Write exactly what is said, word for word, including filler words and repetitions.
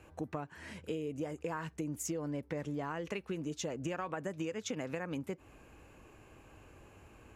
occupa e, di, e ha attenzione per gli altri, quindi c'è di roba da dire, ce n'è veramente